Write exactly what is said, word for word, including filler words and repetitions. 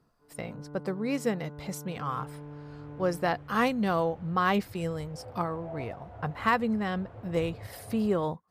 things. But the reason it pissed me off was that I know my feelings are real. I'm having them. They feel